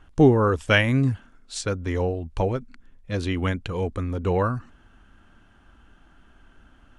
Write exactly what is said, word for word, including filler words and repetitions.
"Poor thing," said the old poet, as he went to open the door.